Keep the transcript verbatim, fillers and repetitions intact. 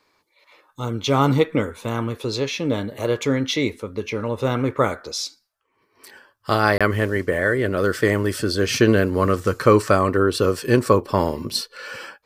I'm John Hickner, family physician and editor-in-chief of the Journal of Family Practice. Hi, I'm Henry Barry, another family physician and one of the co-founders of InfoPoems.